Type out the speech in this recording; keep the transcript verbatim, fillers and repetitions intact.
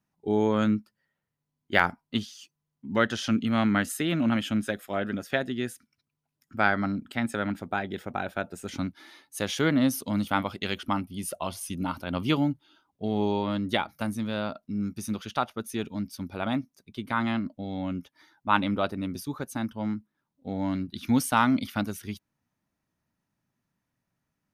Und ja, ich wollte das schon immer mal sehen und habe mich schon sehr gefreut, wenn das fertig ist, weil man kennt's ja, wenn man vorbeigeht, vorbeifährt, dass das schon sehr schön ist und ich war einfach irre gespannt, wie es aussieht nach der Renovierung. Und ja, dann sind wir ein bisschen durch die Stadt spaziert und zum Parlament gegangen und waren eben dort in dem Besucherzentrum und ich muss sagen, ich fand das richtig.